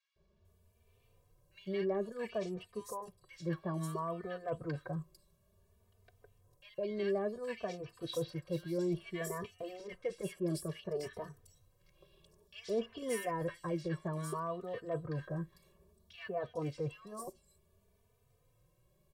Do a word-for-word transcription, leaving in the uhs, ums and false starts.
Milagro Eucarístico de San Mauro La Bruca. El milagro eucarístico sucedió en Siena en mil setecientos treinta. Es similar al de San Mauro La Bruca, que aconteció